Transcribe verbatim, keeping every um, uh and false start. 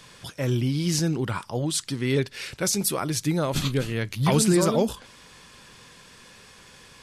erlesen oder ausgewählt. Das sind so alles Dinge, auf die wir reagieren Auslese sollen. Auch?